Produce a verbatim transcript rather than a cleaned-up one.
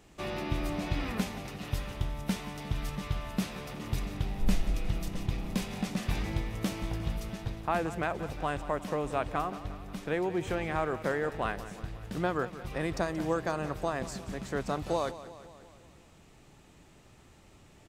Hi, this is Matt with Appliance Parts Pros dot com. Today we'll be showing you how to repair your appliance. Remember, anytime you work on an appliance, make sure it's unplugged.